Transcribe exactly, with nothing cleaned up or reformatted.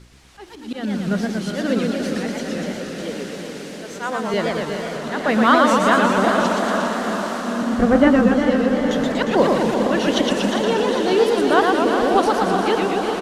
Офигенно. На собеседовании не искать себя. На самом деле. Я поймала себя на том, проводя собеседование, больше, чем я не задаю стандартный вопрос.